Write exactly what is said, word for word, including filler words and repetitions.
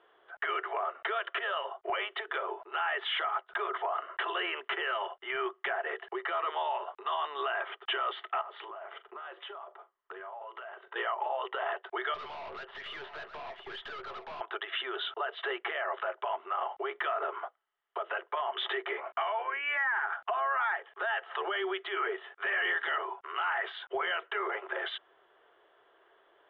Good one. Good kill. Way to go. Nice shot. Good one. Clean kill. You got it. We got them all. None left. Just us left. Nice job. They are all dead. They are all dead. We got them all. Let's defuse that bomb. We still got a bomb to defuse. Let's take care of that bomb now. We got them. But that bomb's ticking. Oh yeah! Alright, that's the way we do it. There you go. Nice. We're doing this.